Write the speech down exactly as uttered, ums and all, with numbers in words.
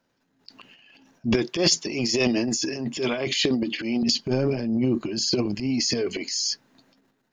The test examines the interaction between sperm and mucus of the cervix.